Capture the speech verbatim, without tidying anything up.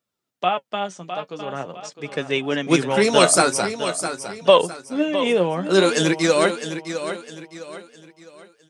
papas on tacos dorados because they wouldn't be with cream or salsa. Cream or salsa. Both. Either or. A little, either or. Either or.